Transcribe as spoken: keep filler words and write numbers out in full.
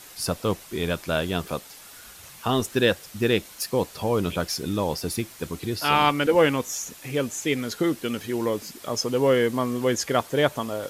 satt upp i rätt lägen, för att hans direkt, direktskott har ju någon slags lasersikte på kryssen. Ja, men det var ju något helt sinnessjukt under fjolåret. Alltså det var ju, man var ju skrattretande